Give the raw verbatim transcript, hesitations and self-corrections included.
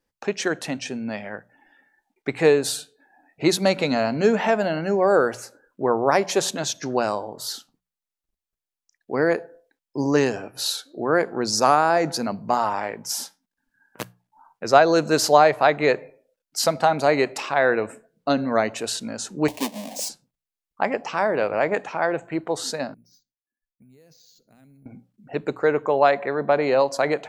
Put your attention there, because He's making a new heaven and a new earth where righteousness dwells, where it lives, where it resides and abides. As I live this life, I get, sometimes I get tired of unrighteousness, wickedness. I get tired of it. I get tired of people's sins. Yes, I'm hypocritical like everybody else. I get